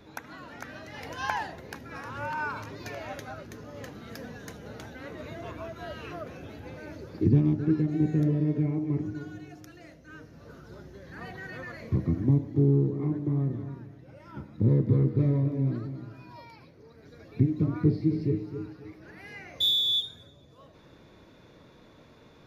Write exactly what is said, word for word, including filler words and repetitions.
Dijadikan mitra olahraga Amar. Apakah mampu Amar bobol gawangnya bintang pesisir.